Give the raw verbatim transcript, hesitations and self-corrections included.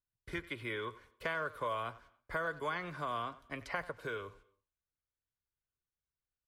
Pukehu, Caraquoa, Paraguangha, and Takapau.